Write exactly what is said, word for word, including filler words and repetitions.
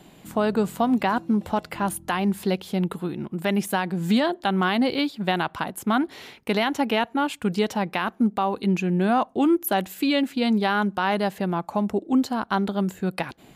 Folge vom Garten-Podcast Dein Fleckchen Grün. Und wenn ich sage wir, dann meine ich Werner Peitzmann, gelernter Gärtner, studierter Gartenbauingenieur und seit vielen, vielen Jahren bei der Firma Compo unter anderem für Garten.